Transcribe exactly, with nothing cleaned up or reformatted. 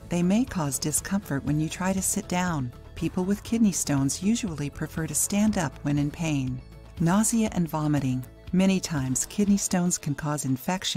They may cause discomfort when you try to sit down. People with kidney stones usually prefer to stand up when in pain. Nausea and vomiting. Many times, kidney stones can cause infection